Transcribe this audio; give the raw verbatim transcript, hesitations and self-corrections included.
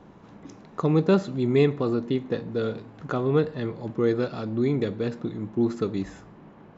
commuters remain positive that the government and operators are doing their best to improve service